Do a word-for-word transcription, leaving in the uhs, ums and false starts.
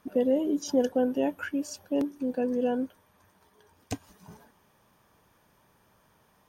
Mbere y'Ikinyarwanda ya Crispin Ngabirana.